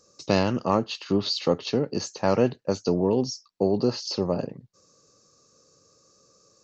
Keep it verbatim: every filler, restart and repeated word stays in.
Span arched roof structure is touted as the world's oldest surviving.